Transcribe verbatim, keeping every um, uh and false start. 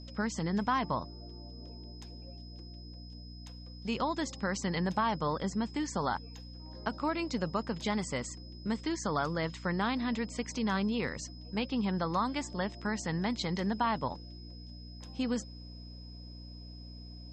Person in the Bible. The oldest person in the Bible is Methuselah. According to the book of Genesis, Methuselah lived for nine hundred sixty-nine years, making him the longest-lived person mentioned in the Bible. He was